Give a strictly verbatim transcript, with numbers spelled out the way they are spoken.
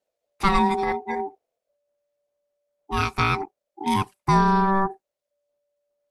kalau lu nonton, ya kan, gitu.